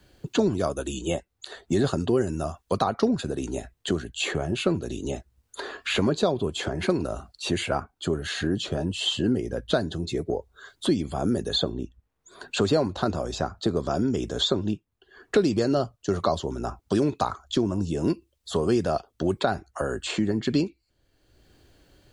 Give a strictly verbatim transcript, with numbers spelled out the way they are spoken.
重要的理念，也是很多人呢不大重视的理念，就是全胜的理念。什么叫做全胜呢？其实啊，就是十全十美的战争结果，最完美的胜利。首先我们探讨一下这个完美的胜利，这里边呢就是告诉我们呢，不用打就能赢，所谓的不战而屈人之兵。